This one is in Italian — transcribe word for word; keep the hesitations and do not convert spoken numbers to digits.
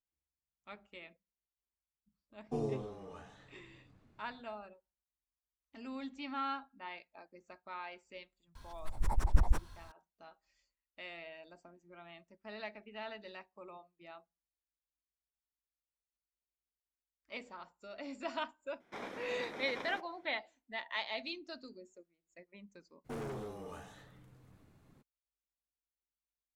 Ok, ok. Oh, Allora, l'ultima, dai, eh, questa qua è semplice, un po' semplice di carta, eh, la sanno sicuramente. Qual è la capitale della Colombia? Esatto, esatto. Eh, però comunque dai, hai, hai vinto tu questo quiz, hai vinto tu. oh.